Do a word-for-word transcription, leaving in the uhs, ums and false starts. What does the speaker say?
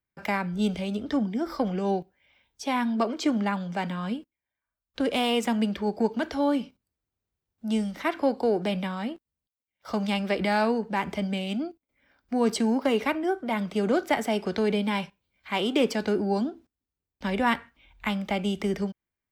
Cảm nhìn thấy những thùng nước khổng lồ, chàng bỗng trùng lòng và nói, tôi e rằng mình thua cuộc mất thôi. Nhưng Khát khô cổ bèn nói, không nhanh vậy đâu, bạn thân mến. Bùa chú gây khát nước đang thiêu đốt dạ dày của tôi đây này, hãy để cho tôi uống. Nói đoạn, anh ta đi từ thùng